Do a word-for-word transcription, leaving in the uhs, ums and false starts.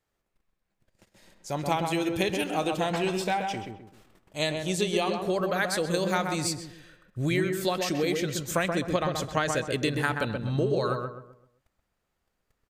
Sometimes you're the pigeon, other times you're the statue. And he's a young quarterback, so he'll have these weird fluctuations. Frankly put, I'm surprised that it didn't happen more